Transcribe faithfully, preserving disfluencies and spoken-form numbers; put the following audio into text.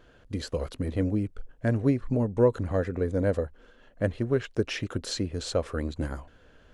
These thoughts made him weep, and weep more broken-heartedly than ever, and he wished that she could see his sufferings now.